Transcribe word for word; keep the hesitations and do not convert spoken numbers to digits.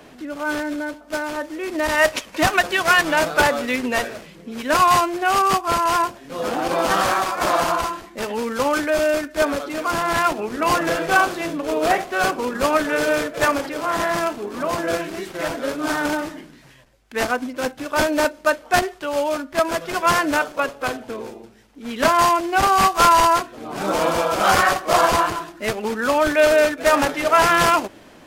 Turin n'a pas de lunettes, Pierre Mathurin n'a pas de lunettes, il en aura. Et roulons-le, le Père Mathurin, roulons-le dans une brouette, roulons-le, le Père Mathurin, roulons-le jusqu'à demain. Père Mathurin n'a pas de paletot, le Père Mathurin n'a pas de paletot, il en aura. Et roulons-le, le Père Mathurin.